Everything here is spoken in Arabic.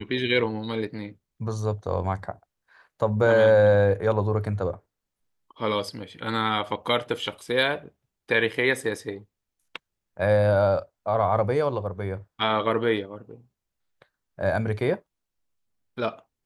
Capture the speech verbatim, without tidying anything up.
مفيش غيرهم هما الاتنين. بالظبط، اه معاك حق. طب تمام. آه، يلا دورك انت بقى. خلاص ماشي، انا فكرت في شخصية تاريخية سياسية. آه، عر- عربية ولا غربية؟ آه غربية غربية. آه، أمريكية؟ لا.